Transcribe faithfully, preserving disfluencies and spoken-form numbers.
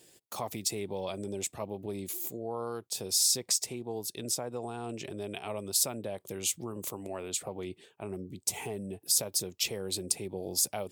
coffee table, and then there's probably four to six tables inside the lounge, and then out on the sun deck there's room for more. There's probably, I don't know, maybe ten sets of chairs and tables out